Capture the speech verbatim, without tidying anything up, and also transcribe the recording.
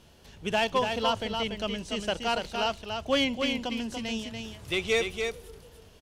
विधायकों के खिलाफ एंटी इनकम्बेंसी, सरकार के खिलाफ कोई एंटी इनकम्बेंसी नहीं है। देखिए